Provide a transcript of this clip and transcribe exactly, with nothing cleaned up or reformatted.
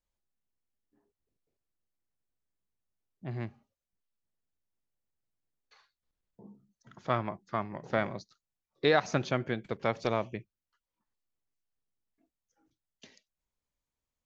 اهم. فاهمك، فاهم فاهم قصدك. ايه احسن شامبيون انت بتعرف تلعب بيه؟